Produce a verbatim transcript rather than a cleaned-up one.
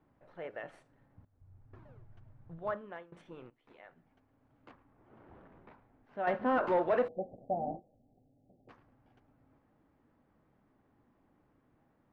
play this. one nineteen p m So I thought, well, what if this uh,